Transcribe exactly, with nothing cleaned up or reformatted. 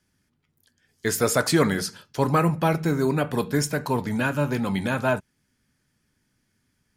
Estas acciones formaron parte de una protesta coordinada denominada